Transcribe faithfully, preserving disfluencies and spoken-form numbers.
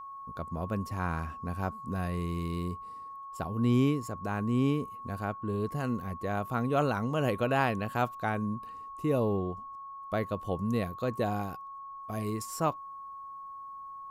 กับหมอบัญชานะครับในเสาร์นี้สัปดาห์นี้นะครับหรือท่านอาจจะฟังย้อนหลังเมื่อไหร่ก็ได้นะครับการเที่ยวไปกับผมเนี่ยก็จะไปซอก